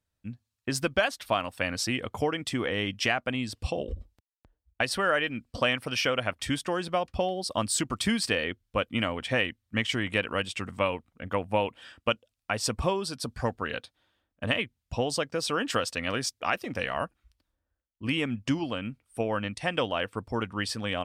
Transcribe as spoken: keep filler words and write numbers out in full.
is the best Final Fantasy according to a Japanese poll. I swear I didn't plan for the show to have two stories about polls on Super Tuesday, but, you know, which, hey, make sure you get it registered to vote and go vote. But I suppose it's appropriate. And hey, polls like this are interesting. At least I think they are. Liam Doolin for Nintendo Life reported recently on